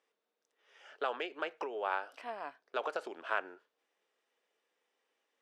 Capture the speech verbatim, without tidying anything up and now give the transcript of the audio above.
เราไม่ไม่กลัวเราก็จะสูญพันธุ์